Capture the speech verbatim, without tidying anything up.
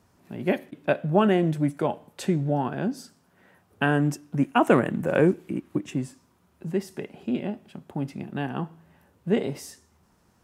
There you go. At one end we've got two wires, and the other end though, which is this bit here, which I'm pointing at now, this